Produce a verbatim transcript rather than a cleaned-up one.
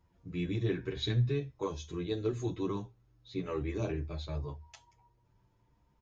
Vivir el presente construyendo el futuro sin olvidar el pasado.